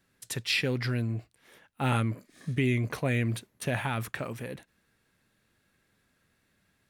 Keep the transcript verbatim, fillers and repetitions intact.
to children um, being claimed to have COVID.